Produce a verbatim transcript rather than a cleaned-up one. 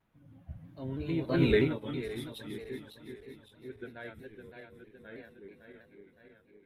Only one lake is associated with the Nile River.